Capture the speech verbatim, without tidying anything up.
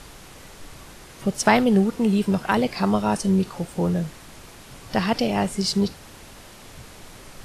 Vor zwei Minuten liefen noch alle Kameras und Mikrofone. Da hatte er sich nicht